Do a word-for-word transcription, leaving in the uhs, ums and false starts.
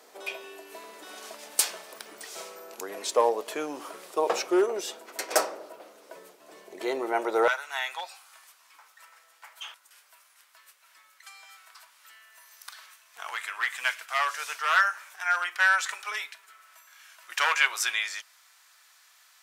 Reinstall the two Phillips screws. Again, remember they're at an angle. Now we can reconnect the power to the dryer and our repair is complete. We told you it was an easy